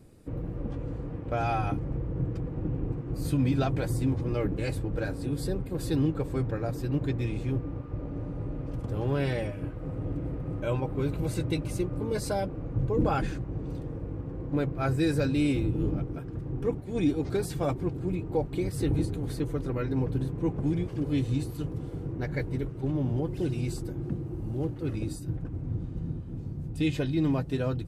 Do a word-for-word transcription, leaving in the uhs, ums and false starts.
pra sumir lá pra cima, pro Nordeste, pro Brasil, sendo que você nunca foi pra lá, você nunca dirigiu. Então é é uma coisa que você tem que sempre começar por baixo. Mas, às vezes ali procure, eu canso de falar, procure qualquer serviço que você for trabalhar de motorista, procure o registro na carteira como motorista. Motorista. Seja ali no material de